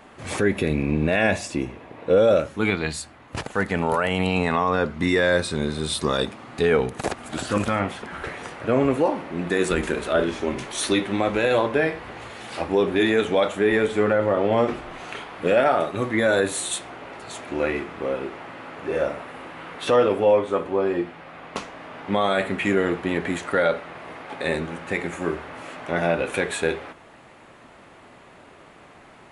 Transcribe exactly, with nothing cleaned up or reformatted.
Freaking nasty. Ugh. Look at this. Freaking raining and all that B S, and it's just like, ew. Sometimes I don't want to vlog in days like this. I just want to sleep in my bed all day, upload videos, watch videos, do whatever I want. Yeah, I hope you guys, it's late, but yeah. Sorry the vlog's up late. My computer being a piece of crap and taking for, I had to fix it.